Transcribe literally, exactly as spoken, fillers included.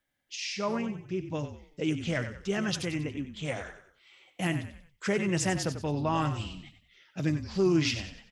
showing people that you care, demonstrating that you care, and creating a sense of belonging, of inclusion,